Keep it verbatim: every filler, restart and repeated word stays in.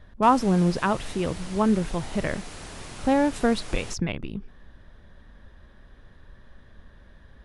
Rosalind was outfield, wonderful hitter. Clara first base, maybe.